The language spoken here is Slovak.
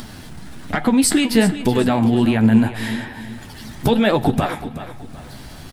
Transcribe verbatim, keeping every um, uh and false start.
Ako myslíte? Povedal Mullianen. Poďme okupa.